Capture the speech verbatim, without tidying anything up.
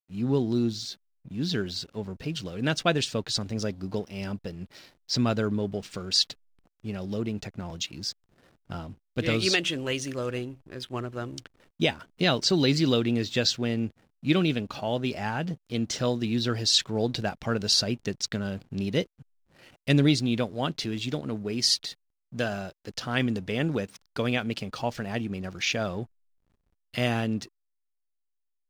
you will lose users over page load. And that's why there's focus on things like Google AMP and some other mobile first, you know, loading technologies. Um, but yeah, those, you mentioned lazy loading as one of them. Yeah. Yeah. So lazy loading is just when you don't even call the ad until the user has scrolled to that part of the site that's going to need it. And the reason you don't want to is you don't want to waste the the time and the bandwidth going out and making a call for an ad you may never show. And